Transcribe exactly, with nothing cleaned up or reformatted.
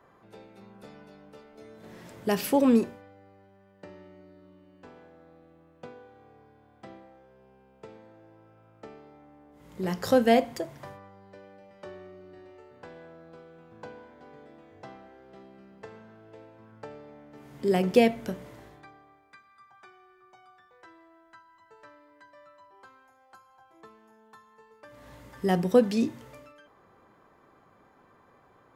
La fourmi. La crevette. La guêpe. La brebis.